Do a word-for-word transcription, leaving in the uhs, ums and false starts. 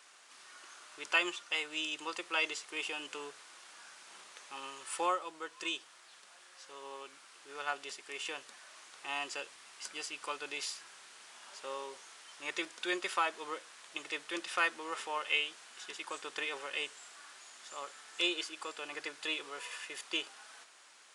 we times uh, we multiply this equation to um, four over three, so we will have this equation, and so it's just equal to this. So negative twenty-five over negative twenty-five over four a is just equal to three over eight. So a is equal to negative three over fifty.